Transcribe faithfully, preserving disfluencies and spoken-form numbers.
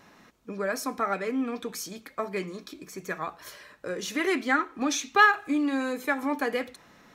Donc voilà, sans parabènes, non toxiques, organiques, et cetera. Euh, je verrai bien. Moi, je ne suis pas une fervente adepte